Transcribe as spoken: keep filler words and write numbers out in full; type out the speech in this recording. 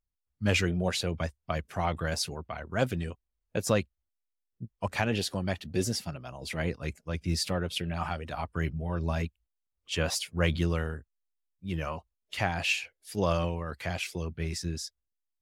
measuring more so by, by progress or by revenue. It's like, well, kind of just going back to business fundamentals, right? Like, like these startups are now having to operate more like just regular, you know, cash flow or cash flow basis.